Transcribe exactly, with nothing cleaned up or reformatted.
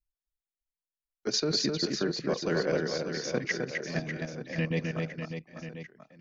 Associates referred to Butler as eccentric and an enigma.